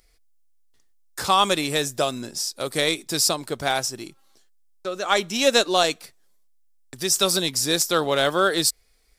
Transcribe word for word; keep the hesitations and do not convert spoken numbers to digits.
Comedy has done this, okay, to some capacity. So the idea that, like, this doesn't exist or whatever is